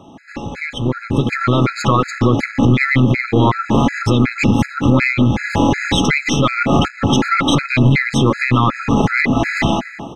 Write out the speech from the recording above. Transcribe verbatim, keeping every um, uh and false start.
with the eleven stars looking in the wall as I mentioned when straight shot and he's your not